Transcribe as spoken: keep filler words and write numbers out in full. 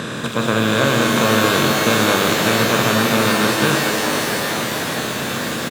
responsabilidad dentro del, del, del departamento de industria.